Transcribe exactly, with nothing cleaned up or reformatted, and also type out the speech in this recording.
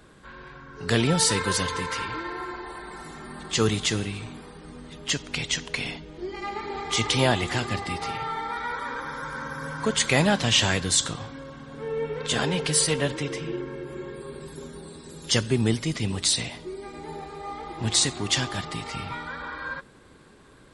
गलियों से गुजरती थी चोरी चोरी, चुपके चुपके चिट्ठियां लिखा करती थी। कुछ कहना था शायद उसको, जाने किससे डरती थी। जब भी मिलती थी मुझसे मुझसे पूछा करती थी,